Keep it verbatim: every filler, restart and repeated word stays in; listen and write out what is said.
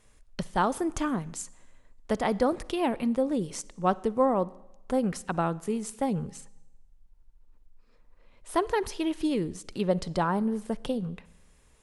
a thousand times that I don't care in the least what the world thinks about these things. Sometimes he refused even to dine with the king.